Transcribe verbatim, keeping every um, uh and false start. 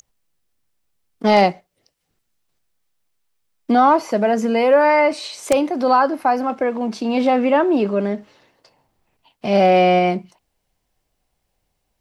É. Nossa, brasileiro é senta do lado, faz uma perguntinha e já vira amigo, né? É,